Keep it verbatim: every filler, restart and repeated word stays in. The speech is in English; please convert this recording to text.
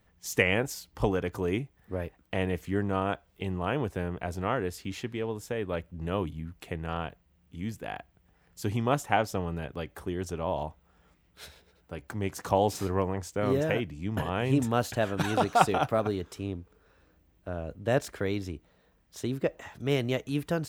stance politically. Right. And if you're not in line with him as an artist, he should be able to say, like, no, you cannot use that. So he must have someone that, like, clears it all. Like, makes calls to the Rolling Stones. Yeah. Hey, do you mind? He must have a music suit, probably a team. Uh, that's crazy. So you've got, man, yeah, you've done